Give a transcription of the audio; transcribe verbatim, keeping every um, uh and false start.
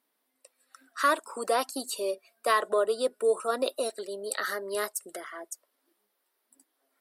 هر کودکی که درباره بحران اقلیمی اهمیت می‌دهد